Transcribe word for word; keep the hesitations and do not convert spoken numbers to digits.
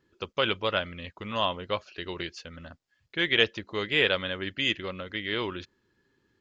töötab palju paremini kui noa või kahvliga urgitsemine. Köögirätikuga keeramine või piirkonna kõige jõulisem